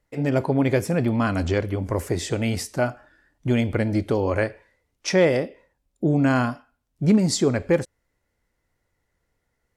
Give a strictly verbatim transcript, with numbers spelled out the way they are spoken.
Nella comunicazione di un manager, di un professionista, di un imprenditore, c'è una dimensione personale